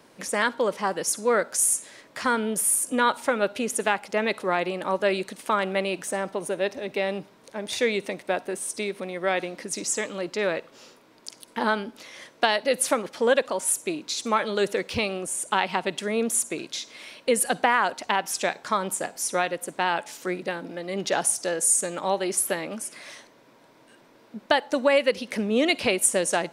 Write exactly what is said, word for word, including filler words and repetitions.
Example of how this works comes not from a piece of academic writing, although you could find many examples of it. Again, I'm sure you think about this, Steve, when you're writing, because you certainly do it. Um, but it's from a political speech. Martin Luther King's I Have a Dream speech is about abstract concepts, right? It's about freedom and injustice and all these things. But the way that he communicates those ideas